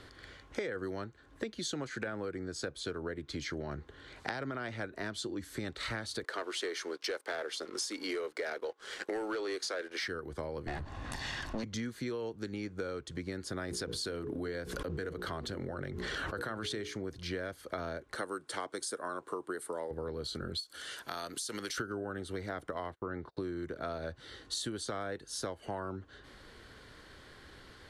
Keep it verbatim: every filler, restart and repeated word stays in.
Hey everyone, thank you so much for downloading this episode of Ready Teacher One. Adam and I had an absolutely fantastic conversation with Jeff Patterson, the C E O of Gaggle, and we're really excited to share it with all of you. We do feel the need, though, to begin tonight's episode with a bit of a content warning. Our conversation with Jeff uh, covered topics that aren't appropriate for all of our listeners. Um, some of the trigger warnings we have to offer include uh, suicide, self-harm,